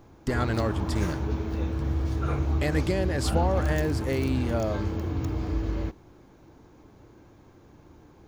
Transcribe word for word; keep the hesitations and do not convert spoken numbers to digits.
down in Argentina. And again, as far as a um,